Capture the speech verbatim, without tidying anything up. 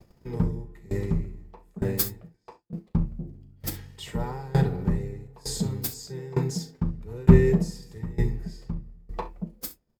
smoky face. Try to make some sense, but it stinks.